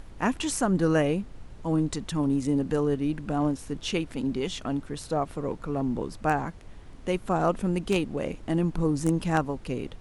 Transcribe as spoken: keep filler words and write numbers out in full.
After some delay, owing to Tony's inability to balance the chafing dish on Cristoforo Colombo's back, they filed from the gateway, an imposing cavalcade.